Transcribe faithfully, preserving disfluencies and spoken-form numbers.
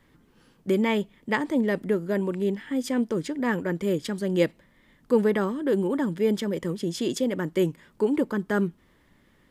Đến nay, đã thành lập được gần một nghìn hai trăm tổ chức đảng đoàn thể trong doanh nghiệp. Cùng với đó, đội ngũ đảng viên trong hệ thống chính trị trên địa bàn tỉnh cũng được quan tâm.